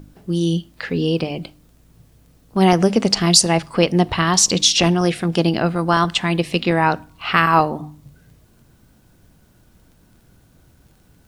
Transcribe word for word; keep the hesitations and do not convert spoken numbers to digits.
we created. When I look at the times that I've quit in the past, it's generally from getting overwhelmed trying to figure out how.